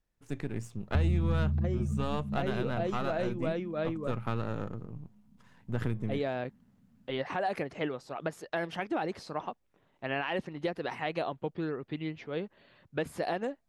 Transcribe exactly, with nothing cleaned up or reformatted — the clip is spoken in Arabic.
افتكر اسمه، ايوه ايوه بالظبط. انا ايوه انا ايوه الحلقه ايوه دي ايوه ايوه. اكتر حلقه دخلت دماغي. هي هي الحلقه كانت حلوه الصراحه، بس انا مش هكدب عليك الصراحه. يعني انا عارف ان دي هتبقى حاجه unpopular opinion شويه، بس انا